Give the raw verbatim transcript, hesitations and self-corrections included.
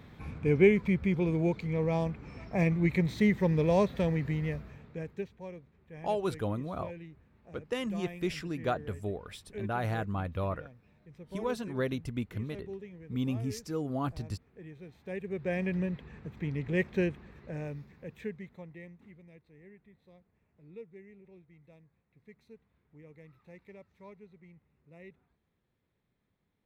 There are very few people that are walking around, and we can see from the last time we've been here that this part of Johannesburg all was going well. Slowly, uh, but then he officially got divorced, and I had my daughter. He wasn't ready to be committed, meaning he still wanted to. It is a state of abandonment. It's been neglected. Um, it should be condemned, even though it's a heritage site. A little, very little has been done to fix it. We are going to take it up. Charges have been laid.